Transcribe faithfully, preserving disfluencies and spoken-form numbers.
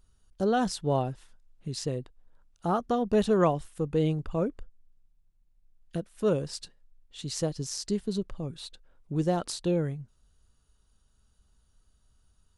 "Alas, wife," he said, "art thou better off for being pope?" At first she sat as stiff as a post, without stirring.